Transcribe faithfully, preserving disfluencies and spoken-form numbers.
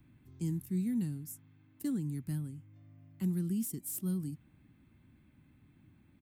In through your nose, filling your belly, and release it slowly